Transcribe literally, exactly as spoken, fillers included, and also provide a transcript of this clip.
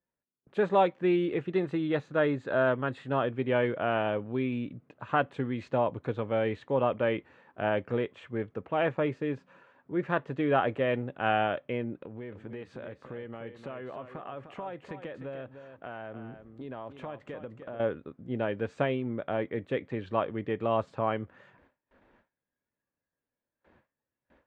just like the, if you didn't see yesterday's uh, Manchester United video, uh, we had to restart because of a squad update uh, glitch with the player faces. We've had to do that again uh, in with this uh, career mode. So I've I've tried to get the um, you know I've tried to get the uh, you know the same uh, objectives like we did last time.